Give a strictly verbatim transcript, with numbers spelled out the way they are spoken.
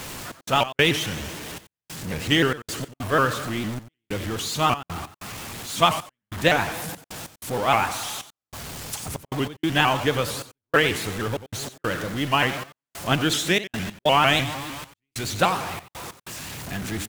salvation. Yet here in this one verse we read of your Son suffering death for us. Father, would you now give us the grace of your Holy Spirit that we might understand why Jesus died, and through